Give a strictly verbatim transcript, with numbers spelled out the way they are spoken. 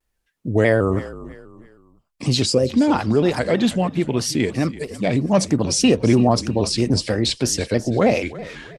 where he's just like, no, I'm really, I, I just want people to see it. And yeah, he wants people to see it, but he wants people to see it in this very specific way.